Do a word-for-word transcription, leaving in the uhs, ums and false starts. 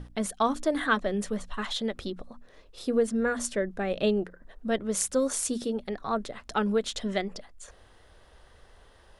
As often happens with passionate people, he was mastered by anger, but was still seeking an object on which to vent it.